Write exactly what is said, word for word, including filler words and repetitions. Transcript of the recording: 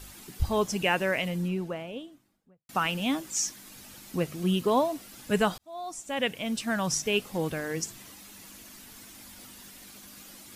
pull together in a new way with finance, with legal, with a whole set of internal stakeholders